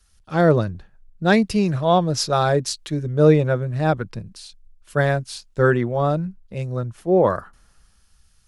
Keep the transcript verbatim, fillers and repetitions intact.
Ireland, nineteen homicides to the million of inhabitants. France, thirty-one. England, four.